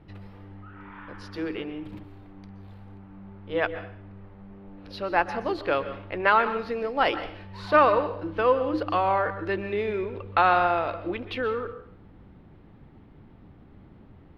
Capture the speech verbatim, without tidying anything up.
Let's do it in... Yep. So that's how those go. And now I'm losing the light. So those are the new uh, winter